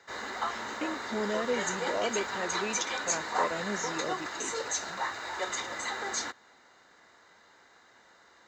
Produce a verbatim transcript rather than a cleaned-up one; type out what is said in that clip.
این هنر زیبا به تدریج طرفداران زیادی پیدا کرد.